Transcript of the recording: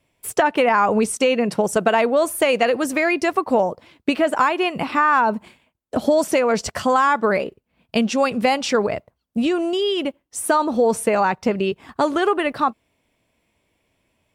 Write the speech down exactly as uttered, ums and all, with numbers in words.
stuck it out and we stayed in Tulsa. But I will say that it was very difficult because I didn't have wholesalers to collaborate and joint venture with. You need some wholesale activity, a little bit of comp.